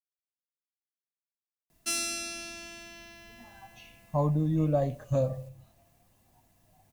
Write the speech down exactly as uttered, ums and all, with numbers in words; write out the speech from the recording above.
How do you like her?